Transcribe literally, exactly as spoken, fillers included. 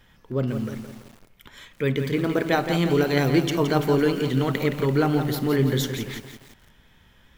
One number. Twenty three number पे आते हैं, बोला गया which of the following is not a problem of small industry.